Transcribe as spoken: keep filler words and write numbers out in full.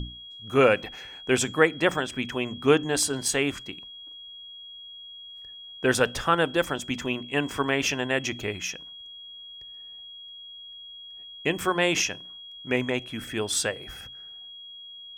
good. There's a great difference between goodness and safety. There's a ton of difference between information and education. Information may make you feel safe.